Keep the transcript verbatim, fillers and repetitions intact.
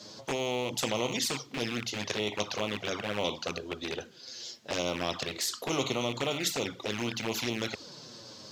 Oh, insomma, l'ho visto negli ultimi tre quattro anni per la prima volta, devo dire, eh, Matrix. Quello che non ho ancora visto è l'ultimo film che